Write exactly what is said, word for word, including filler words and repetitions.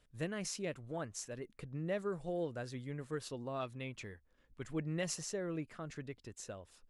then I see at once that it could never hold as a universal law of nature, but would necessarily contradict itself.